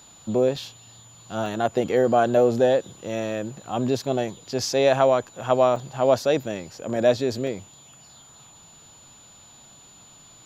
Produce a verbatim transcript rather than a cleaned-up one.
Bush, uh, and I think everybody knows that. And I'm just gonna just say it how I how I how I say things. I mean, that's just me.